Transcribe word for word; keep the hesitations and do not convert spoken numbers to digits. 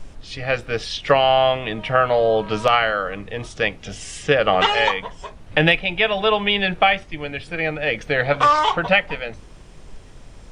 She has this strong internal desire and instinct to sit on eggs. And they can get a little mean and feisty when they're sitting on the eggs. They have this protective instinct.